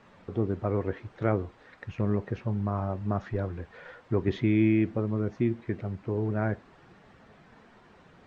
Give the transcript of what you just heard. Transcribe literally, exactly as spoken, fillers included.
datos de paro registrados, que son los que son más, más fiables. Lo que sí podemos decir que tanto una